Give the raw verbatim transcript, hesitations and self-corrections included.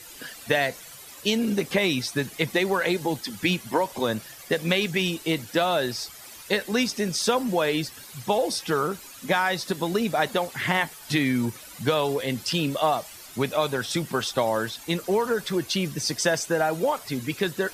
that in the case that if they were able to beat Brooklyn, that maybe it does, at least in some ways, bolster guys to believe I don't have to go and team up with other superstars in order to achieve the success that I want to, because there